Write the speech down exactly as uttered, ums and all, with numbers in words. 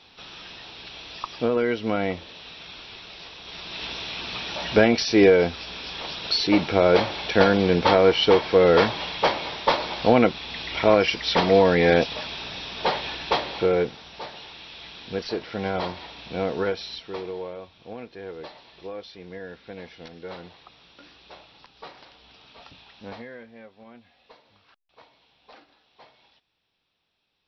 Well, there's my Banksia seed pod, turned and polished so far. I want to polish it some more yet, but that's it for now. Now it rests for a little while. I want it to have a glossy mirror finish when I'm done. Now here I have one.